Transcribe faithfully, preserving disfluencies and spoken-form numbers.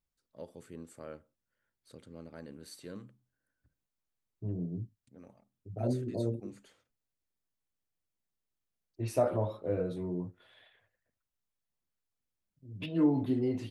Auch auf jeden Fall sollte man rein investieren. Mhm. Genau. Alles für Dann, die ähm, Zukunft. ich sag noch, äh, so Biogenetik